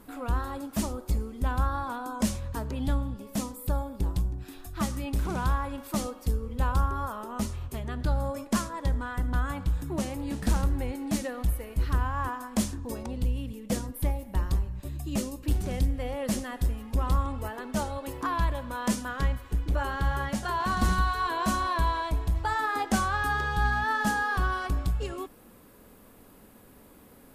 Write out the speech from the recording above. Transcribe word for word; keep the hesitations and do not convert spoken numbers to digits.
Crying for too long. I've been lonely for so long. I've been crying for too long, and I'm going out of my mind. When you come in, you don't say hi. When you leave, you don't say bye. You pretend there's nothing wrong while I'm going out of my mind. Bye bye, bye bye. You